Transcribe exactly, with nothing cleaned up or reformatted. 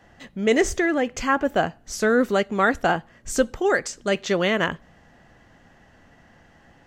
Minister like Tabitha, serve like Martha, support like Joanna.